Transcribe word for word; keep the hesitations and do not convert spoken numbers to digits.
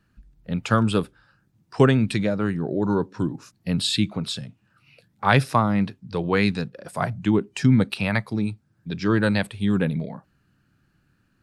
in terms of putting together your order of proof and sequencing. I find the way that if I do it too mechanically, the jury doesn't have to hear it anymore.